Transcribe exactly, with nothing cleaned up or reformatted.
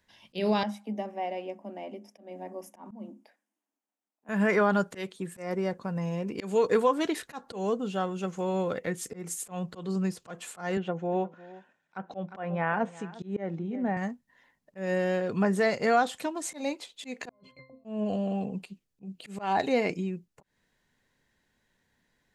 Eu acho que da Vera Iaconelli tu também vai gostar muito. Aham, eu anotei aqui Vera e a Conelli. Eu vou, eu vou verificar todos, já, já vou. Eles, eles são todos no Spotify, eu já vou acompanhar, seguir ali, né? É, mas é, eu acho que é uma excelente dica. Um, que, que vale é, e